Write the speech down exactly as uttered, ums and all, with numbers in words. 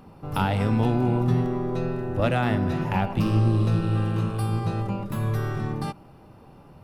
I am old, but I am happy.